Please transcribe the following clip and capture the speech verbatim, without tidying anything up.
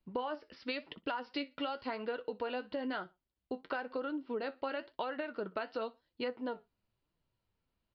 boss Swift plastic cloth हँगर उपलब्ध ना, उपकार करून फुडें परत ऑर्डर करपाचो यत्न